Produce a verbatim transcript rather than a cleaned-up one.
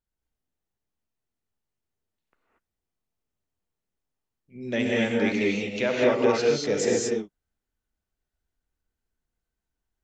नहीं मैंने देखी नहीं, क्या प्लॉट है उसका, कैसे?